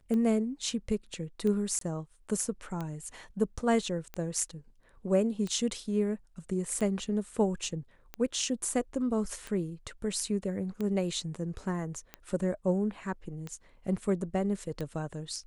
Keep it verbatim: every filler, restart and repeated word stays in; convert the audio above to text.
And then she pictured to herself the surprise, the pleasure of Thurston, when he should hear of the ascension of fortune, which should set them both free to pursue their inclinations and plans for their own happiness and for the benefit of others.